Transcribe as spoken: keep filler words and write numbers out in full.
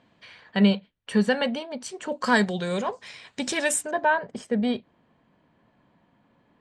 Hani, çözemediğim için çok kayboluyorum. Bir keresinde ben, işte, bir